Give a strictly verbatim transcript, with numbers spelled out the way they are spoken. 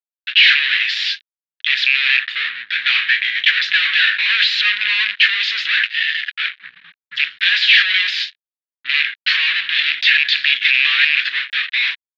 The choice is more important than not making a choice. Now, there are some wrong choices, like uh, the best choice would probably tend to be in line with what the author